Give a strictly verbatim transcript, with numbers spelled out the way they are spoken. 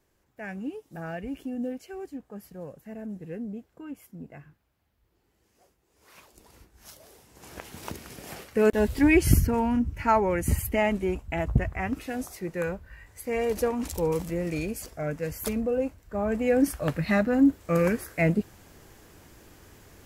땅이 마을의 기운을 채워줄 것으로 사람들은 믿고 있습니다. The, the three stone towers standing at the entrance to the Saejonggo village are the symbolic guardians of heaven, earth, and